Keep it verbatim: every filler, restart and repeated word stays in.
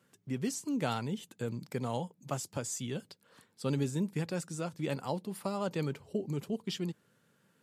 Wir wissen gar nicht ähm, genau, was passiert, sondern wir sind, wie hat er es gesagt, wie ein Autofahrer, der mit, Ho- mit Hochgeschwindigkeit